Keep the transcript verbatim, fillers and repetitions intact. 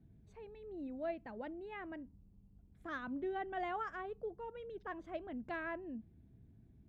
ใช่ไม่มีเว้ยแต่ว่าเนี่ยมันสามเดือนมาแล้วอะไอ้กูก็ไม่มีตังค์ใช้เหมือนกัน